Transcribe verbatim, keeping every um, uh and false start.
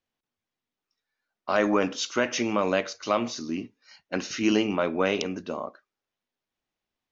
I went stretching my legs clumsily and feeling my way in the dark.